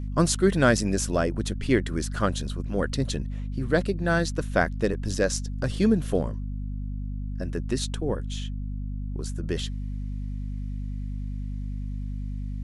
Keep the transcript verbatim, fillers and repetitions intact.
On scrutinizing this light, which appeared to his conscience with more attention, he recognized the fact that it possessed a human form, and that this torch was the bishop.